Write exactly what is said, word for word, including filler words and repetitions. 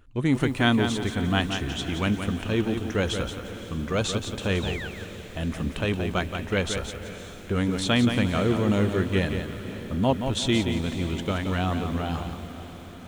Looking for candlestick and matches, he went from table to dresser, from dresser to table, and from table back to dresser, doing the same thing over and over again, and not perceiving that he was going round and round.